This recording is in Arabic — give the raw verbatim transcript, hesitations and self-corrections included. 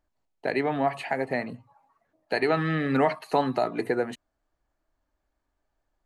تقريبا ما رحتش حاجة تاني. تقريبا رحت طنطا قبل كده، مش